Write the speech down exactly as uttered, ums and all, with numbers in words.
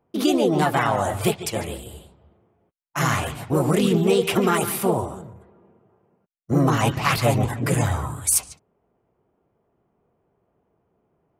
Beginning of our victory. I will remake my form. My pattern grows.